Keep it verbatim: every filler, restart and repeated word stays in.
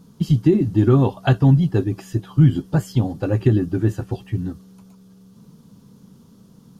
Félicité, dès lors, attendit avec cette ruse patiente à laquelle elle devait sa fortune.